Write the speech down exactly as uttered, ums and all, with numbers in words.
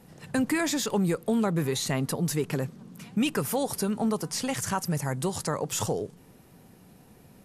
Een cursus om je onderbewustzijn te ontwikkelen. Mieke volgt hem omdat het slecht gaat met haar dochter op school.